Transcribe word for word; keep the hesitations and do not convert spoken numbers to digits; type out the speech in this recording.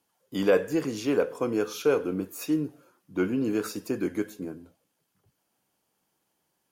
Il a dirigé la première chaire de médecine de l'université de Göttingen.